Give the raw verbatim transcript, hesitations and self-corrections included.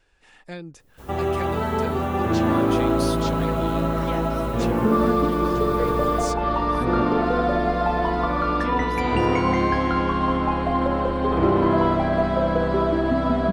And I cannot tell you the